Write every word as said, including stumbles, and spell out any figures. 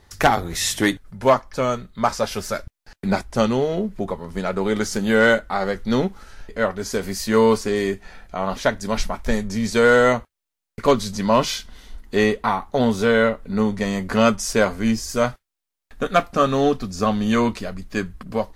Carey Street, Brockton, Massachusetts. N'attendons pour qu'on vienne adorer le Seigneur avec nous. Heure de service, c'est euh, chaque dimanche matin, dix heures, école du dimanche. Et à onze heures, nous gagnons un grand service. Donc, n'attendons tous les amis qui habitent Brockton.